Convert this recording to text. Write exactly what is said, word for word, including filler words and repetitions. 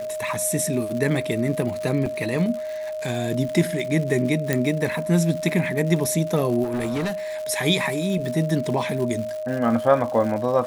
تحسس اللي قدامك ان انت مهتم بكلامه. آه دي بتفرق جدا جدا جدا، حتى الناس بتفتكر الحاجات دي بسيطة وقليلة، بس حقيقي حقيقي بتدي انطباع حلو جدا. امم انا فاهمك. هو الموضوع ده